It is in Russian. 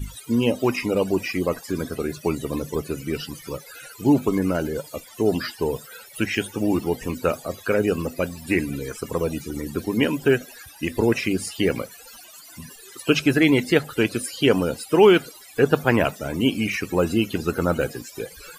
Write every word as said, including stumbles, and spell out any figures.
не очень рабочие вакцины, которые использованы против бешенства. Вы упоминали о том, что существуют, в общем-то, откровенно поддельные сопроводительные документы и прочие схемы. С точки зрения тех, кто эти схемы строит, это понятно, они ищут лазейки в законодательстве.